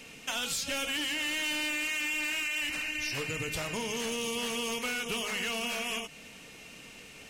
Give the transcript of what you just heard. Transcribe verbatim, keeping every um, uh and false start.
اسکری شده به تموم دنیا